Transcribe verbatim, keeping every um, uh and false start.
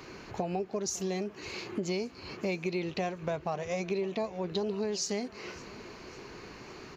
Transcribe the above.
Comment করেছিলেন যে এই গ্রিলটার ব্যাপারে। এই গ্রিলটা ওজন হয়েছে